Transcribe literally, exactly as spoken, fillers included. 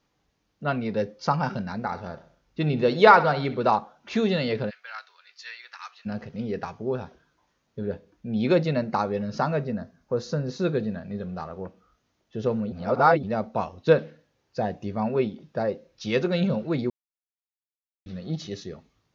那你的伤害很难打出来的。就你的一二段 E 不到 ，Q 技能也可能被他躲，你只有一个 W 技能，肯定也打不过他，对不对？你一个技能打别人三个技能，或者甚至四个技能，你怎么打得过？所以说我们你要大家一定要保证在敌方位移，在劫这个英雄位移技能一起使用。